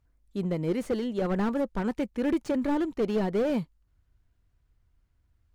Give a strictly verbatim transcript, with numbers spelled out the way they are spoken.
இந்த நெரிசலில் எவனாவது பணத்தை திருடிச் சென்றாலும் தெரியாதே.